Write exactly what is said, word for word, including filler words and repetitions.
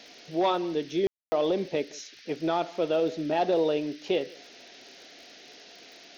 won the Junior Olympics if not for those medaling kids.